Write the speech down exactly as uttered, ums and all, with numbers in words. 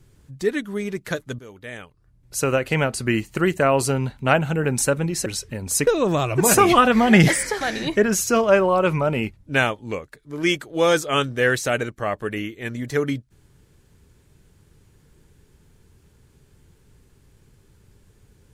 did agree to cut the bill down. So that came out to be three thousand nine hundred seventy-six dollars and six cents. Still a lot of money. It's a lot of money. It's still money. It is still a lot of money. Now, look, the leak was on their side of the property, and the utility...